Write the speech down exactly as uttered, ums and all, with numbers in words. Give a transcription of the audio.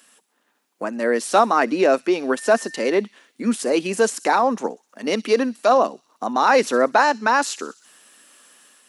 When there is some idea of being resuscitated, you say he's a scoundrel, an impudent fellow, a miser, a bad master.